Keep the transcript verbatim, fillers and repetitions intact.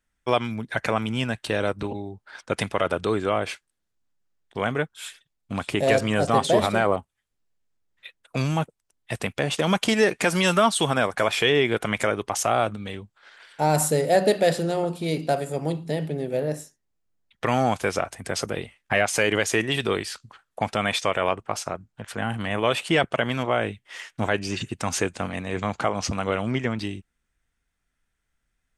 Aquela, mu- aquela menina que era do da temporada dois, eu acho. Tu lembra? Uma que, que É as meninas a dão uma surra Tempesta? nela. Uma. É Tempesta? É uma que, ele- que as meninas dão uma surra nela, que ela chega, também que ela é do passado, meio. Ah, sei. É a Tempesta, não, a que tá viva há muito tempo e não envelhece? Pronto, exato. Então essa daí. Aí a série vai ser eles dois, contando a história lá do passado. Eu falei, ah, man, lógico que ah, pra mim não vai, não vai desistir tão cedo também, né? Eles vão ficar lançando agora um milhão de.